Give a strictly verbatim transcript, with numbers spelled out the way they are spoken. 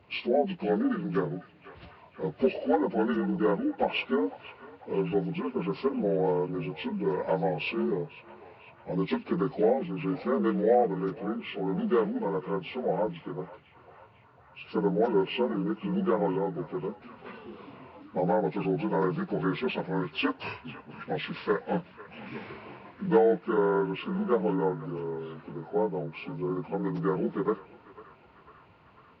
L'histoire du premier des loups-garous. Euh, pourquoi le premier des loups-garous? Parce que, euh, je vais vous dire que j'ai fait mon, euh, mes études euh, avancées euh, en études québécoises et j'ai fait un mémoire de maîtrise sur le loup-garou dans la tradition orale du Québec. Ce qui fait de moi le seul et unique loup-garologue au Québec. Ma mère m'a toujours dit dans la vie, pour réussir, ça prend un titre. Je m'en suis fait un. Donc, euh, je suis loup-garologue euh, québécois, donc c'est le problème de loup-garou au Québec.